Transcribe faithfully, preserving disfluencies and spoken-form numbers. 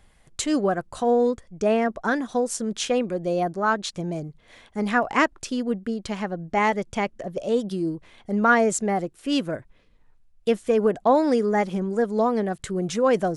too, what a cold, damp, unwholesome chamber they had lodged him in, and how apt he would be to have a bad attack of ague and miasmatic fever. If they would only let him live long enough to enjoy those